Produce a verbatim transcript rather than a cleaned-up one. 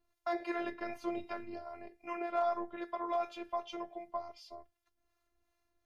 Anche nelle canzoni italiane non è raro che le parolacce facciano comparsa.